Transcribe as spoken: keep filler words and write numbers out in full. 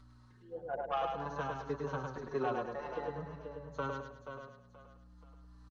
हर बात में संस्कृति संस्कृति ला देते हैं।